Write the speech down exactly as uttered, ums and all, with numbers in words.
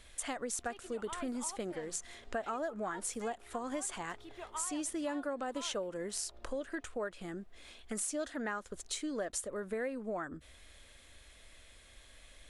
His hat respectfully between his fingers, but all at once he let fall his hat, seized the young girl by the shoulders, pulled her toward him, and sealed her mouth with two lips that were very warm.